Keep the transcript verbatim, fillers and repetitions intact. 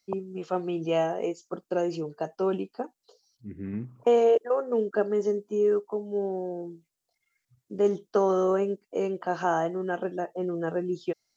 y mi familia es por tradición católica, Ujú. pero nunca me he sentido como del todo en- encajada en una, rela- en una religión.